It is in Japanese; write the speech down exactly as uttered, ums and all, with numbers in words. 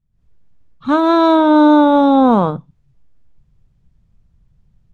はあ。